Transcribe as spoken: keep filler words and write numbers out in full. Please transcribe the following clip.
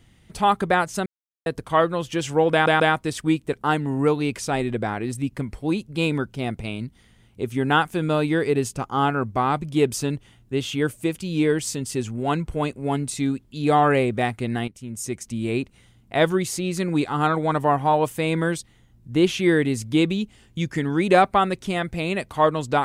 talk about something that the Cardinals just rolled out, out this week that I'm really excited about. It is the Complete Gamer campaign. If you're not familiar, it is to honor Bob Gibson. This year, fifty years since his one point one two E R A back in nineteen sixty-eight. Every season, we honor one of our Hall of Famers. This year, it is Gibby. You can read up on the campaign at Cardinals dot